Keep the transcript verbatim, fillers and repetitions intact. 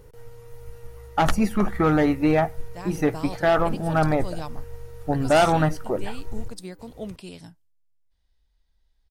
Así surgió la idea y se fijaron una meta: fundar una escuela.